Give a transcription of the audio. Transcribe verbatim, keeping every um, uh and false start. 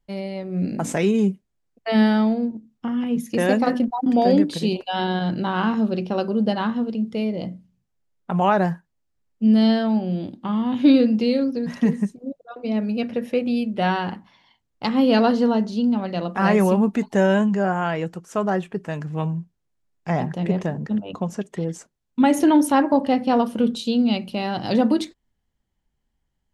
Açaí? Não. Ai, esqueci aquela Pitanga? que dá um Pitanga é monte preto. na, na árvore, que ela gruda na árvore inteira. Amora? Não. Ai, meu Deus, eu esqueci o nome. É a minha preferida. Ai, ela geladinha, olha, ela Ai, eu parece. amo pitanga. Ai, eu tô com saudade de pitanga. Vamos. É, Pitanga é bom pitanga, também. com certeza. Mas tu não sabe qual que é aquela frutinha que é. Jabuticaba.